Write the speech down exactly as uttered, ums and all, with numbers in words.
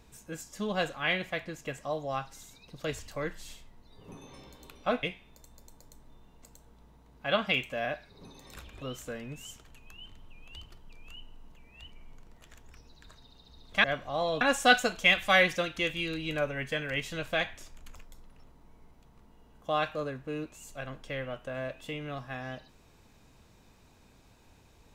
This tool has iron effectiveness against all blocks. Can place a torch. Okay. I don't hate that. Those things. Can't grab all. Kinda sucks that campfires don't give you, you know, the regeneration effect. Clock, leather boots. I don't care about that. Chainmail hat.